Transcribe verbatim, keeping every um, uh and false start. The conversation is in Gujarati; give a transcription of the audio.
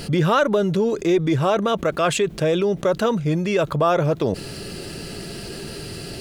બિહારબંધુ એ બિહારમાં પ્રકાશિત થયેલું પ્રથમ હિન્દી અખબાર હતું.